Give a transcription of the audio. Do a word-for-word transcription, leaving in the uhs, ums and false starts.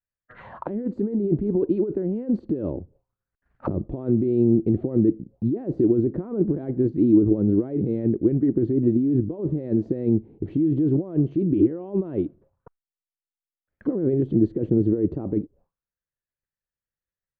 I heard some Indian people eat with their hands still, upon being informed that, yes, it was a common practice to eat with one's right hand. Winfrey proceeded to use both hands, saying if she used just one, she'd be here all night. We're having an interesting discussion on this very topic.